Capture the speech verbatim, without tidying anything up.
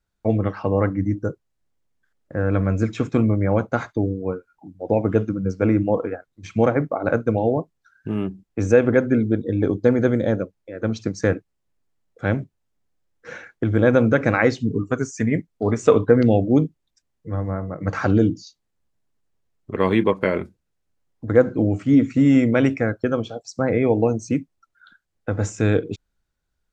نوع من الحضارة الجديد ده. آه، لما نزلت شفت المومياوات تحت و- والموضوع بجد بالنسبة لي مر... يعني مش مرعب على قد ما هو امم. ازاي بجد الب- اللي قدامي ده بني آدم، يعني ده مش تمثال. فاهم؟ البني آدم ده كان عايش من ألوفات السنين ولسه قدامي موجود، ما ما ما ما اتحللش. رهيبة فعلا. بجد. وفي في ملكة كده مش عارف اسمها ايه، والله نسيت. بس